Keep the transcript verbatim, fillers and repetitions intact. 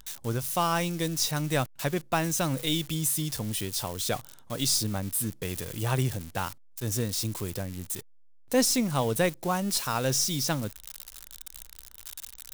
我的发音跟腔调还被班上的 A B C 同学嘲笑，哦，一时蛮自卑的，压力很大，真的是很辛苦的一段日子。但幸好我在观察了系上的